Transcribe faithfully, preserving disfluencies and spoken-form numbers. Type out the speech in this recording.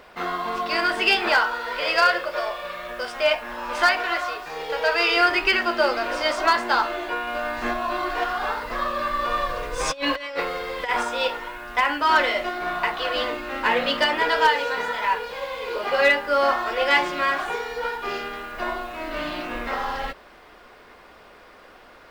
地球の資源には限りがあること、そしてリサイクルし再び利用できることを学習しました。新聞、雑誌、段ボール、空き瓶、アルミ缶などがありましたらご協力をお願いします。